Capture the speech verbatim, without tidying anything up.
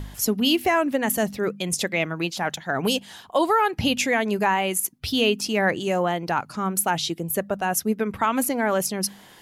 So we found Vanessa through Instagram and reached out to her. And we, over on Patreon, you guys, P A T R E O N dot com slash you can sip with us. We've been promising our listeners